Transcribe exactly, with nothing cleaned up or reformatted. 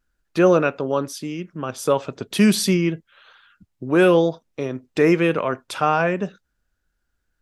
Dylan at the one seed, myself at the two seed. Will and David are tied